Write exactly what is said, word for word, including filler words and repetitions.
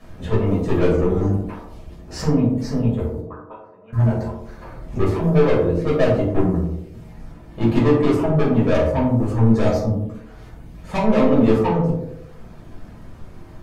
저는 이제 여러분 승리, 승리죠. 하나 더. 이제 성도가 세 가지 본문. 이 기독교 성도입니다. 성부, 성자, 성. 성령은 이제 성,